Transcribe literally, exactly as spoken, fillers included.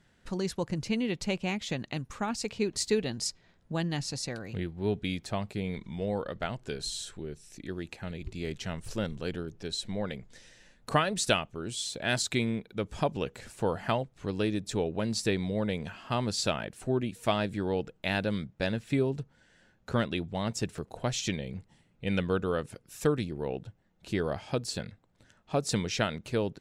Police will continue to take action and prosecute students when necessary. We will be talking more about this with Erie County D A John Flynn later this morning. Crime Stoppers asking the public for help related to a Wednesday morning homicide. forty-five-year-old Adam Benefield currently wanted for questioning in the murder of thirty-year-old Kiera Hudson. Hudson was shot and killed